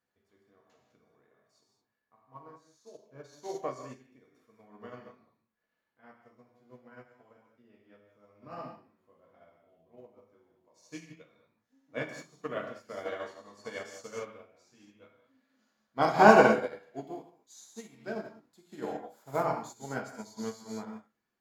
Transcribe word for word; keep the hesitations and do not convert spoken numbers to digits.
Uttryckte jag kom till Norge alltså. Att man är så, det är så pass viktigt för norrmännen. Att de till och med får ett eget namn för det här området i Europa, Syden. Det är inte så populärt i Sverige, jag ska säga söder, Syden. Men här är det, och då Syden tycker jag framstår nästan som en sån här